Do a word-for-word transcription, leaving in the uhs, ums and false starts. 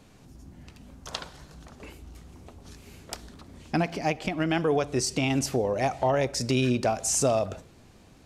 And I can't, I can't remember what this stands for, at R X D dot sub.